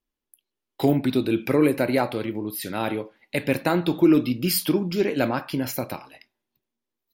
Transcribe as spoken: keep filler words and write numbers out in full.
Compito del proletariato rivoluzionario è pertanto quello di distruggere la macchina statale.